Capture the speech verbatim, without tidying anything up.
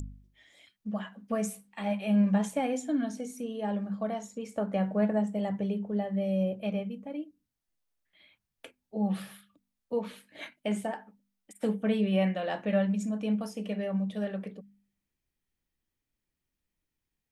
Buah, pues, ah, en base a eso, no sé si a lo mejor has visto o te acuerdas de la película de Hereditary. Uf, uf, esa sufrí viéndola, pero al mismo tiempo sí que veo mucho de lo que tú